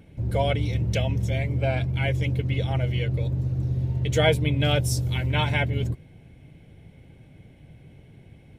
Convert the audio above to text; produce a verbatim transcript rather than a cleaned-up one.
gaudy and dumb thing that I think could be on a vehicle. It drives me nuts. I'm not happy with